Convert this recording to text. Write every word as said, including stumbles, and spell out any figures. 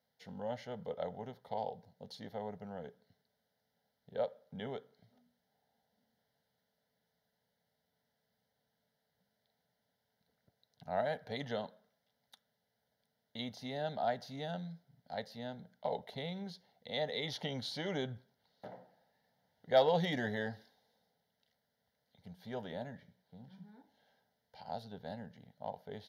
from Russia, but I would have called. Let's see if I would have been right. Yep, knew it. All right, pay jump. A T M, I T M, I T M. Oh, kings and ace-king suited. We got a little heater here. You can feel the energy, can't you? Mm-hmm. Positive energy. Oh, face